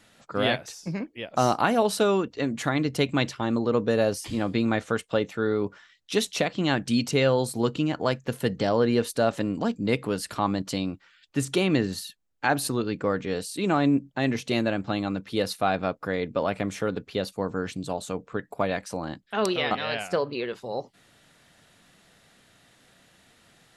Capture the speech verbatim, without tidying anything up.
correct? Yes. Mm-hmm. Yes. Uh, I also am trying to take my time a little bit as, you know, being my first playthrough, just checking out details, looking at like the fidelity of stuff. And like Nick was commenting, this game is absolutely gorgeous. You know, I, I understand that I'm playing on the P S five upgrade, but like, I'm sure the P S four version is also pretty, quite excellent. Oh yeah, uh, no, yeah. It's still beautiful.